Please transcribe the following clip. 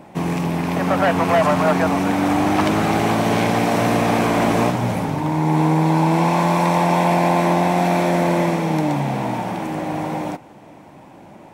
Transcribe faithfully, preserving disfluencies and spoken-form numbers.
Não tem problema, amanhã já não tem.